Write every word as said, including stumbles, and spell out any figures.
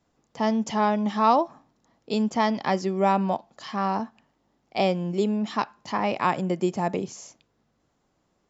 Tan Tarn How Intan Azura Mokhtar and Lim Hak Tai are in the database